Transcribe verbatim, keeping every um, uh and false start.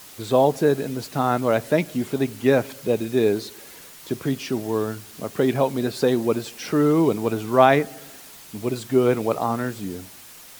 exalted in this time. Lord, I thank you for the gift that it is to preach your word. I pray you'd help me to say what is true and what is right and what is good and what honors you.